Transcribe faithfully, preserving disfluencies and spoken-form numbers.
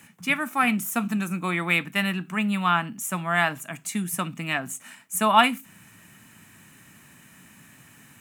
Do you ever find something doesn't go your way, but then it'll bring you on somewhere else or to something else? So I've